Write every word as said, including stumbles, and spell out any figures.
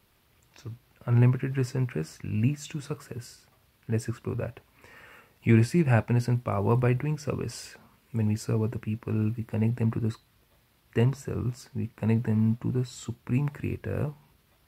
So unlimited disinterest leads to success. Let's explore that. You receive happiness and power by doing service. When we serve other people, we connect them to the, themselves, we connect them to the Supreme Creator,